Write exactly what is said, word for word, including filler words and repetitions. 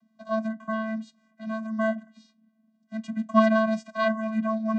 of other crimes and other murders. And to be quite honest, I really don't want to